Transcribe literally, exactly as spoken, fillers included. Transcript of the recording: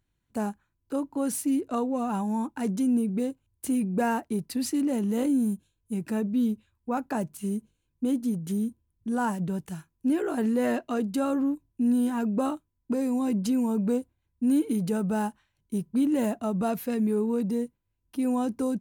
mẹ́ta tó kó sí ọwọ́ àwọn ajínigbé ti gba ìtúsílẹ̀ lẹ́yìn nǹkan bíi wákàtí méjìdínláàádọ́ta. Nírọ̀lẹ́ Ọjọ́rú ni a gbọ́ pé wọ́n jí wọn gbé ní ìjọba ìbílẹ̀ Ọbáfẹ́mi Ọwọ́dé kí wọ́n tó